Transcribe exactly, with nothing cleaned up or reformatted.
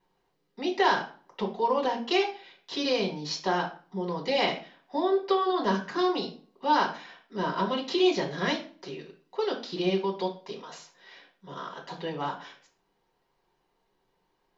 見たところだけきれいにしたもので、本当の中身は、まあ、あまりきれいじゃないっていう、こういうのをきれいごとって言います。まあ、例えば